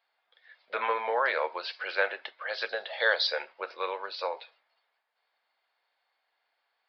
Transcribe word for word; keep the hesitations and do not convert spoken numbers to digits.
The memorial was presented to President Harrison with little result.